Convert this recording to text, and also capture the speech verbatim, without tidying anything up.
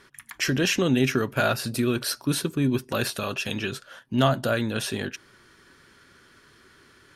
Traditional naturopaths deal exclusively with lifestyle changes, not diagnosing or treating.